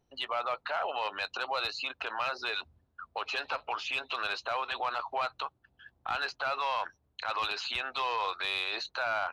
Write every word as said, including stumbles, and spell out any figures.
llevado a cabo. Me atrevo a decir que más del ochenta por ciento en el estado de Guanajuato han estado adoleciendo de esta